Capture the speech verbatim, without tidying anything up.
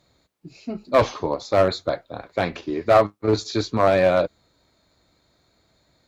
Of course, I respect that. Thank you. That was just my uh,